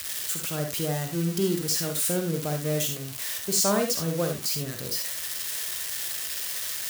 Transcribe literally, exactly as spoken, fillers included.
replied Pierre, who indeed was held firmly by Virginie. "Besides, I won't," he added.